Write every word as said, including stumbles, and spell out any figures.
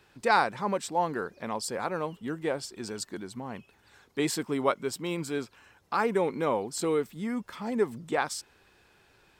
Dad, how much longer? And I'll say, I don't know, your guess is as good as mine. Basically what this means is, I don't know, so if you kind of guess